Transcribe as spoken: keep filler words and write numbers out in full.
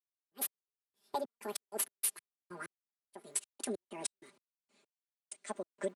A couple of good